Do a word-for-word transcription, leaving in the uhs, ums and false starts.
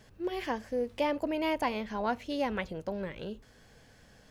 ไม่ค่ะคือแก้มก็ไม่แน่ใจไงคะว่าพี่อะหมายถึงตรงไหน